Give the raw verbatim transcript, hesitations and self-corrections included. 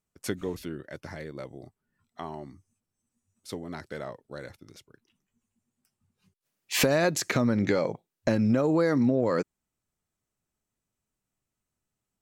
to go through at the higher level. Um, so we'll knock that out right after this break. Fads come and go, and nowhere more